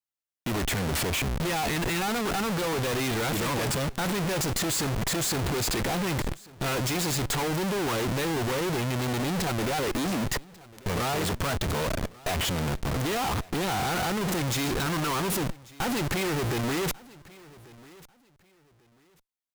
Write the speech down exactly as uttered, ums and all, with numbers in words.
he returned to fishing. Yeah, and, and I don't I don't go with that either. I, think that's, I think that's a too sim, too simplistic. I think uh, Jesus had told them to wait. They were waiting, and in the meantime, they got to eat. Well, right? It was a practical action. Yeah, yeah. I, I don't think Jesus. I don't know. I don't think. I think Peter had been reaffirmed.